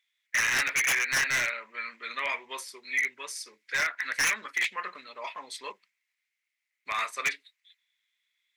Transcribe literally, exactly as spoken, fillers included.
يعني انا فاكر ان احنا بن- بنروح ببص وبنيجي ببص وبتاع. احنا تقريبا ما فيش مره كنا روحنا مواصلات، ما حصلتش.